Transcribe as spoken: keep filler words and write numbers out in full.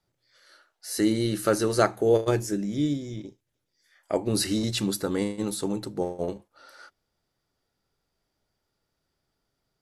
Sei fazer os acordes ali, alguns ritmos também, não sou muito bom.